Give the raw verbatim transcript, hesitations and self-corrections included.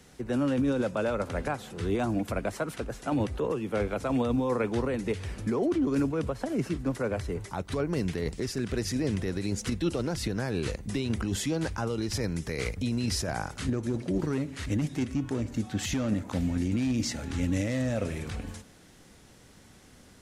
que tenerle miedo a la palabra fracaso, digamos, fracasar, fracasamos todos y fracasamos de modo recurrente. Lo único que no puede pasar es decir no fracasé. Actualmente es el presidente del Instituto Nacional de Inclusión Adolescente, INISA. Lo que ocurre en este tipo de instituciones como el INISA, el I N R,